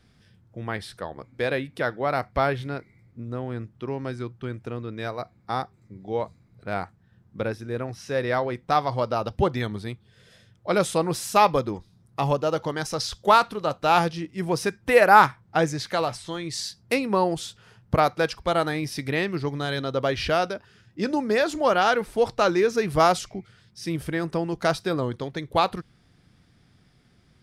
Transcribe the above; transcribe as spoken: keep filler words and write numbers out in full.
com mais calma. Pera aí que agora a página não entrou, mas eu tô entrando nela agora. Brasileirão Série A, oitava rodada. Podemos, hein? Olha só, no sábado a rodada começa às quatro da tarde e você terá as escalações em mãos para Atlético Paranaense e Grêmio, jogo na Arena da Baixada. E no mesmo horário, Fortaleza e Vasco se enfrentam no Castelão. Então tem quatro